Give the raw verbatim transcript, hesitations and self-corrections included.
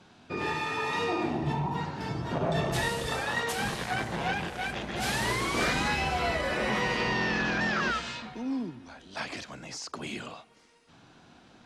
Ooh, I like it when they squeal.